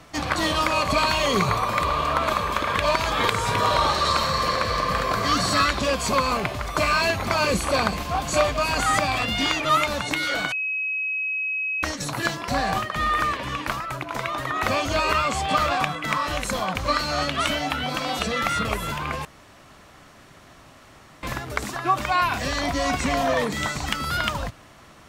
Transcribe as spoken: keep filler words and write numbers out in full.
Die Nummer drei. Und ich sag jetzt mal, der Altmeister Sebastian, die Nummer vier. Felix Binke, der Janos Koller. Also, Wahnsinn, Wahnsinn. Super! E G T